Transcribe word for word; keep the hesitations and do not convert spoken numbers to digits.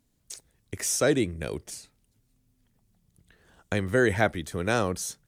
exciting note, I'm very happy to announce